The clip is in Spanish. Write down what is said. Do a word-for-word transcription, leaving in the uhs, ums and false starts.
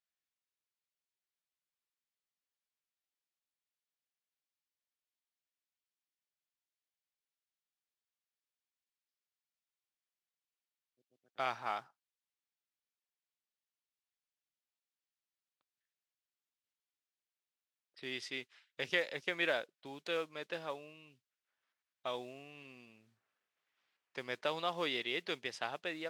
Ajá. Sí, sí. Es que, es que mira, tú te metes a un, a un, te metes a una joyería y tú empiezas a pedir